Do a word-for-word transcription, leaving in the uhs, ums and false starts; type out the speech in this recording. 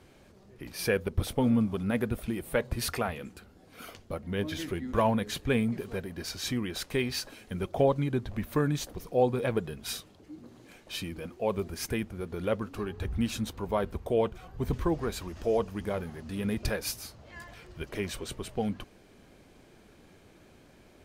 He said the postponement would negatively affect his client. But Magistrate Brown explained that it is a serious case and the court needed to be furnished with all the evidence. She then ordered the state that the laboratory technicians provide the court with a progress report regarding the D N A tests. The case was postponed to